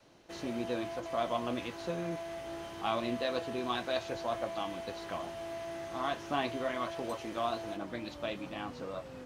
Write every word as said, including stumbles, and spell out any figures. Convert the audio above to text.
see me doing Subscribe Unlimited too. I will endeavour to do my best, just like I've done with this guy. Alright, thank you very much for watching, guys. I'm going to bring this baby down to a